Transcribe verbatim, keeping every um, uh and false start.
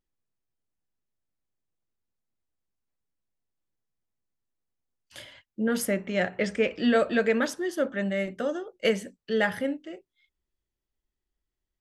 No sé, tía, es que lo, lo que más me sorprende de todo es la gente